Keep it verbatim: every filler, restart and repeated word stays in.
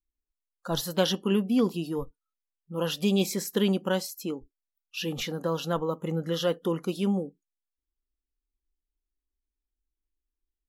Кажется, даже полюбил ее, но рождение сестры не простил. Женщина должна была принадлежать только ему.